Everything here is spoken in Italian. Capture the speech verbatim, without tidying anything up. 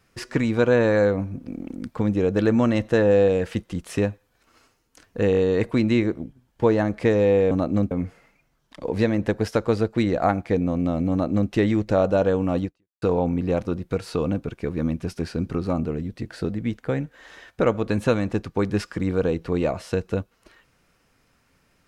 scrivere, come dire, delle monete fittizie e, e quindi puoi anche non, non, ovviamente questa cosa qui anche non, non, non ti aiuta a dare una U T X O a un miliardo di persone, perché ovviamente stai sempre usando le U T X O di Bitcoin, però potenzialmente tu puoi descrivere i tuoi asset.